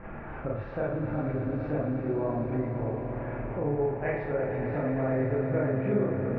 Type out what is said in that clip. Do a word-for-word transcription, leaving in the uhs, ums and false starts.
of seven hundred seventy-one people, all experts in some way, but very few of them